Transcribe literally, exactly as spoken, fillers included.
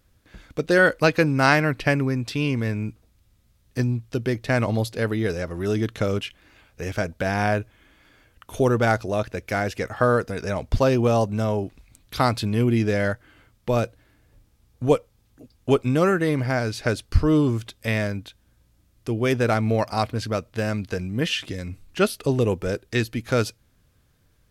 But they're like a nine or ten win team in in the Big Ten almost every year. They have a really good coach. They've had bad quarterback luck that guys get hurt. They don't play well. No continuity there. But what what Notre Dame has has proved, and the way that I'm more optimistic about them than Michigan, just a little bit, is because